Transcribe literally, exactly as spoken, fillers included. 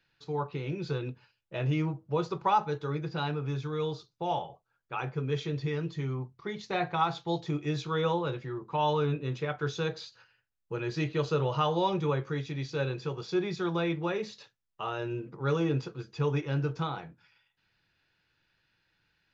four kings, and and he was the prophet during the time of Israel's fall. God commissioned him to preach that gospel to Israel. And if you recall in, in chapter six, when Ezekiel said, well, how long do I preach it? He said, until the cities are laid waste, and really until, until the end of time.